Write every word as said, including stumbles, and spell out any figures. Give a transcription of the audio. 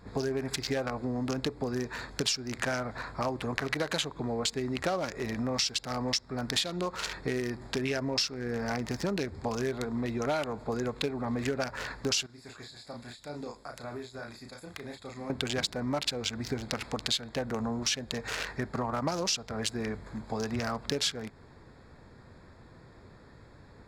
pode beneficiar a algún doente, pode perxudicar a outro. En calquera caso, como vostede indicaba, eh, nos estábamos plantexando, eh, teríamos eh, a intención de poder mellorar ou poder obter unha mellora dos servicios que se están prestando a través da licitación, que en estos momentos ya está en marcha, dos servicios de transporte sanitario non urxente eh, programados, a través de, podería obterse, hai